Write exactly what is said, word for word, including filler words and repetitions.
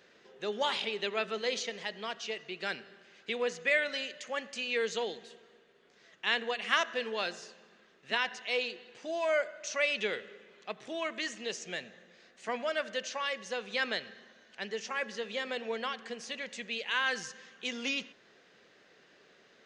The wahi, the revelation, had not yet begun. He was barely twenty years old. And what happened was that a poor trader, a poor businessman from one of the tribes of Yemen, and the tribes of Yemen were not considered to be as elite